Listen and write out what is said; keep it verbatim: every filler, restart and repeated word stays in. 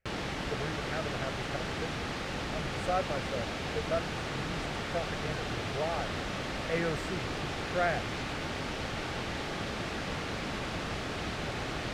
the reason having to have this competition. I'm beside myself that none of this propaganda is live. A O C is trash.